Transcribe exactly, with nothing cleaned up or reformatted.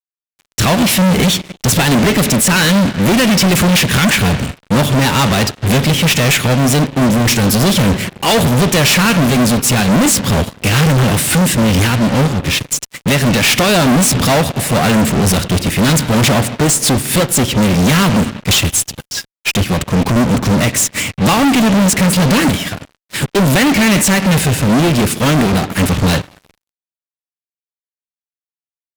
Traurig finde ich, dass bei einem Blick auf die Zahlen weder die telefonische Krankschreibung noch mehr Arbeit wirkliche Stellschrauben sind, um Wohlstand zu sichern. Auch wird der Schaden wegen sozialem Missbrauch gerade mal auf fünf Milliarden Euro geschätzt, während der Steuermissbrauch, vor allem verursacht durch die Finanzbranche, auf bis zu vierzig Milliarden geschätzt wird. Stichwort Cum-Cum und Cum-Ex. Warum geht der Bundeskanzler da nicht ran? Und wenn keine Zeit mehr für Familie, Freunde oder einfach mal